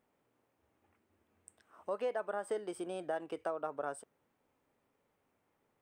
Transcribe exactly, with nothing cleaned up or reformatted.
Oke, udah berhasil di sini dan kita udah berhasil